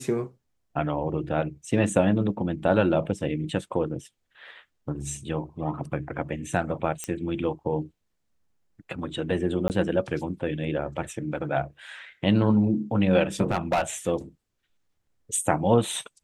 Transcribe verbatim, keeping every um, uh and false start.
Ah, no, brutal. Sí, me estaba viendo un documental al lado, pues hay muchas cosas. Entonces yo como acá, acá pensando, parce, es muy loco que muchas veces uno se hace la pregunta y uno dirá, parce, en verdad, en un universo tan vasto, estamos